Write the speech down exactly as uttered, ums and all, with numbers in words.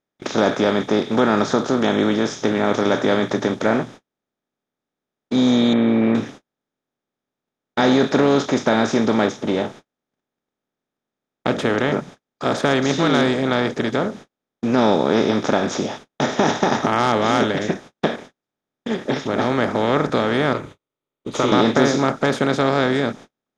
relativamente, bueno, nosotros, mi amigo y yo terminamos relativamente temprano. Y hay otros que están haciendo maestría. Ah, chévere. O sea, ahí mismo en la, en la distrital. No, en Francia. Ah, vale. Bueno, mejor todavía. O sea, sí, más, entonces, pe más peso en esa hoja de vida.